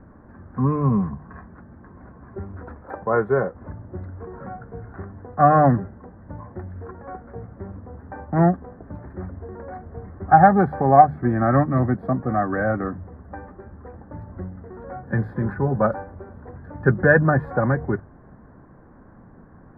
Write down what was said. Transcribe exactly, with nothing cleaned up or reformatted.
Mmm. Why is that? Um. Well, I have this philosophy, and I don't know if it's something I read or instinctual, but to bed my stomach with